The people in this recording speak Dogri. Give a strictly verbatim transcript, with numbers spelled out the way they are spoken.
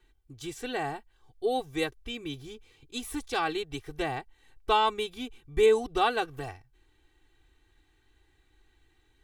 जिसलै ओह् व्यक्ति मिगी इस चाल्ली दिखदा ऐ तां मिगी बेहूदा लगदा ऐ।